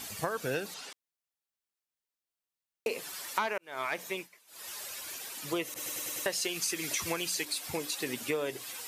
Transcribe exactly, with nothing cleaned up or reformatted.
purpose. I don't know. I think with the Saints sitting twenty-six points to the good,